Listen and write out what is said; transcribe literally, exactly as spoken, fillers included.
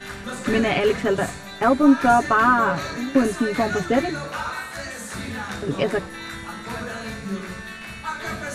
Men er Alexander Albon så bare på en sådan form for setting? Altså